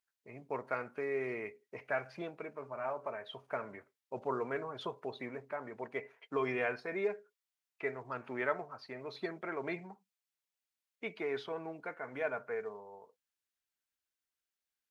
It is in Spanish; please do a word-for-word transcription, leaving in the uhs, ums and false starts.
Es importante estar siempre preparado para esos cambios, o por lo menos esos posibles cambios, porque lo ideal sería que nos mantuviéramos haciendo siempre lo mismo y que eso nunca cambiara, pero